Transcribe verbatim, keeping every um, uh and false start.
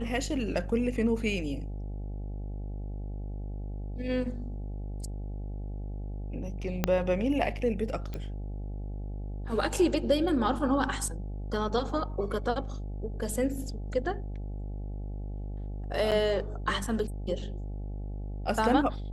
بعملهاش الا كل فين وفين يعني. مم. لكن ب- بميل لاكل البيت اكتر. هو اكل البيت دايما معروف ان هو احسن كنظافه وكطبخ وكسنس وكده. آه، آه، احسن بكتير. اصلا فاهمه.